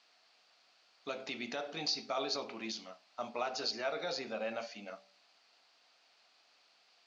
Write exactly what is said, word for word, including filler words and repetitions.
L'activitat principal és el turisme, amb platges llargues i d'arena fina.